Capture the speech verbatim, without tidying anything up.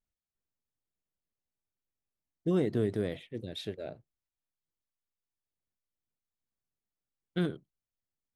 对对对，是的，是的。嗯。